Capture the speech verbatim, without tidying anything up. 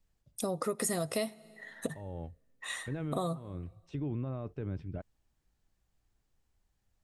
어, 그렇게 생각해? 어, 왜냐면 어, 지구 온난화 때문에 지금